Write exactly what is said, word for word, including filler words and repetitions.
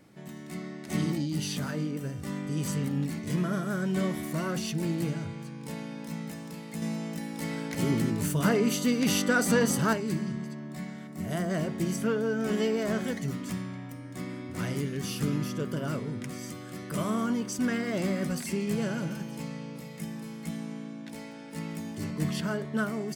Die Scheibe, die sind immer noch verschmiert. Du freust dich, dass es heut ein bisschen leere tut, weil schon da draus gar nichts mehr passiert. Du guckst halt aus